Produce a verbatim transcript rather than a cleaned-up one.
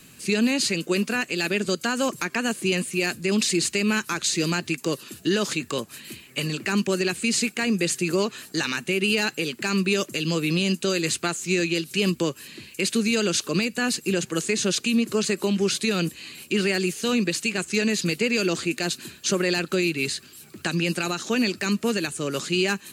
Se encuentra el haber dotado a cada ciencia de un sistema axiomático, lógico. En el campo de la física investigó la materia, el cambio, el movimiento, el espacio y el tiempo. Estudió los cometas y los procesos químicos de combustión y realizó investigaciones meteorológicas sobre el arco iris. También trabajó en el campo de la zoología